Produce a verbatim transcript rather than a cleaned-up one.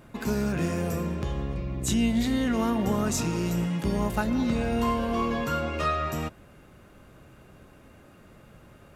可留今日乱我心多烦忧。